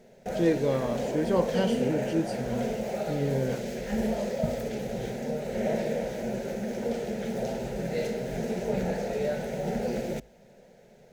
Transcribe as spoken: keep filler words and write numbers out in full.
这个学校开始日之前，你